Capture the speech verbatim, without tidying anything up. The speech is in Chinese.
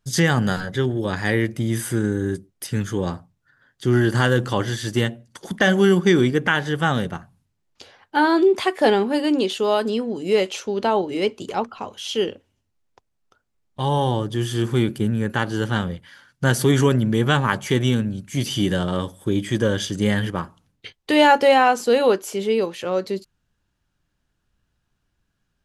这样的，这我还是第一次听说啊，就是他的考试时间，但是会会有一个大致范围吧？嗯，他可能会跟你说，你五月初到五月底要考试。哦，就是会给你个大致的范围，那所以说你没办法确定你具体的回去的时间是吧？对呀，对呀，所以我其实有时候就